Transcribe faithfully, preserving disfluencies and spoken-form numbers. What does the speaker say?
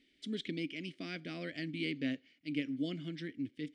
Customers can make any five dollar N B A bet and get one hundred fifty